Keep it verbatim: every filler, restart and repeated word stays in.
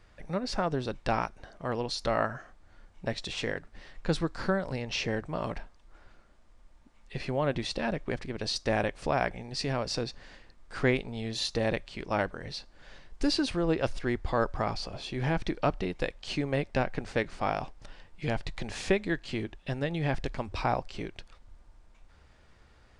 Like, notice how there's a dot or a little star next to shared, because we're currently in shared mode. If you want to do static, we have to give it a static flag. And you see how it says create and use static Qt libraries. This is really a three-part process. You have to update that qmake.config file. You have to configure Qt, and then you have to compile Qt.